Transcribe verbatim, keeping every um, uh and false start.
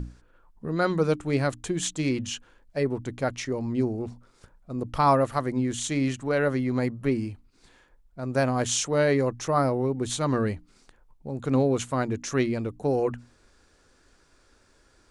Remember that we have two steeds able to catch your mule, and the power of having you seized wherever you may be. And then I swear your trial will be summary. One can always find a tree and a cord.